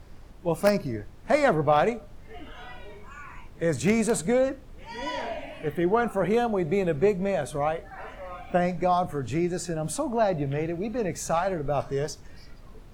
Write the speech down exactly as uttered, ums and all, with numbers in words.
Well, thank you. Hey, everybody. Is Jesus good? If He wasn't for Him, we'd be in a big mess, right? Thank God for Jesus. And I'm so glad you made it. We've been excited about this.